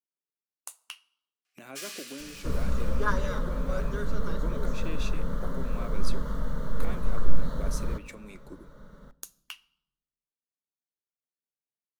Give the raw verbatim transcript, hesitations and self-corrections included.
Nihaza kugwa enjura erimu neegwa amaani kuruga omu kasheeshe mpaka omu mwabazyo kandi haguma hakwatsire bicu omu iguru.